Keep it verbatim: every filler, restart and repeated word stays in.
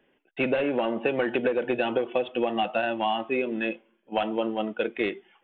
सीधा ही वन से मल्टीप्लाई करके, जहाँ पे फर्स्ट वन आता है वहां से ही हमने वन वन वन करके